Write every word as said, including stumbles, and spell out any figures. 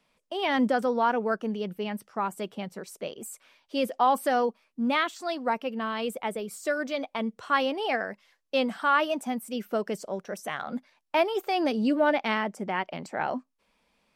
and does a lot of work in the advanced prostate cancer space. He is also nationally recognized as a surgeon and pioneer in high-intensity focused ultrasound. Anything that you want to add to that intro?